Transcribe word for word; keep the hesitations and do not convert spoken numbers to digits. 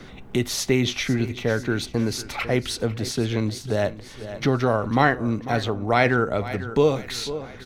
it stays true to the characters and the types of decisions that George R. R. Martin, as a writer of the books,